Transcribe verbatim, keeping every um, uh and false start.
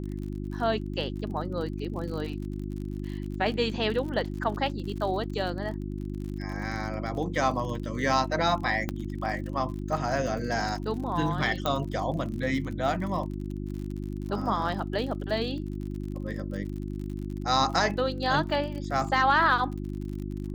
hơi kẹt cho mọi người, kiểu, mọi người phải đi theo đúng lịch, không khác gì đi tour hết trơn á đó. À, là bà muốn cho mọi người tự do tới đó bàn gì thì bàn, đúng hông? Có thể, gọi là, Đúng linh hoạt rồi. hơn chỗ mình đi mình đến, đúng hông? Đúng À. rồi, hợp lý, hợp lý. Hợp lý, hợp lý. Ờ, ê, Tui ê, nhớ cái sao? sao á hông?